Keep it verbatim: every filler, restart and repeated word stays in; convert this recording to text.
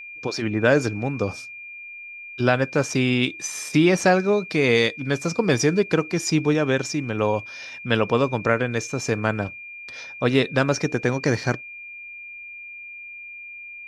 posibilidades del mundo. La neta, sí, sí es algo que me estás convenciendo y creo que sí voy a ver si me lo, me lo puedo comprar en esta semana. Oye, nada más que te tengo que dejar